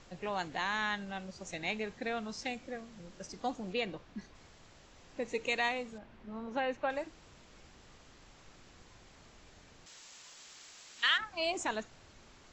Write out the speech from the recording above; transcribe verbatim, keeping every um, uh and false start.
Jean-Claude Van Damme, Arnold Schwarzenegger, creo, no sé, creo, me estoy confundiendo. Pensé que era esa, ¿no, no sabes cuál es? Ah, esa, la